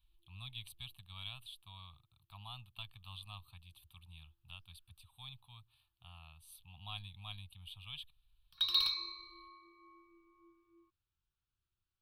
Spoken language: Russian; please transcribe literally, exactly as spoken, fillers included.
Многие эксперты говорят, что команда так и должна входить в турнир, да, то есть потихоньку, а, с малень- маленькими шажочками.